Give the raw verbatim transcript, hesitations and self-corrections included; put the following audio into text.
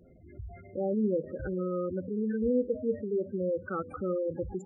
Нет, например, они такие животные, как, допустим,